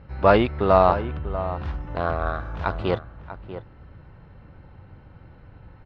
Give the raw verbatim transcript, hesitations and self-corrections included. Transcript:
Baiklah. Baiklah. Nah, akhir akhir